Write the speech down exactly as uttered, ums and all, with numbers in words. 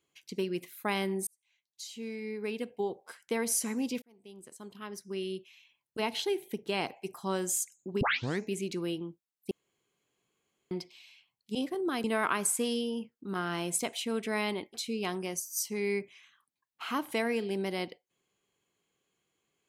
to be with friends, to read a book. There are so many different things that sometimes we we actually forget because we're so busy doing things. And even my, you know, I see my stepchildren and two youngest who have very limited